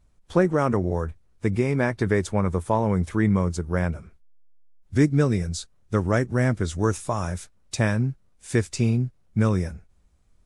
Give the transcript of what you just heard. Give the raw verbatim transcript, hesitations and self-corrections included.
Playground Award, the game activates one of the following three modes at random. Big Millions, the right ramp is worth five, ten, fifteen million.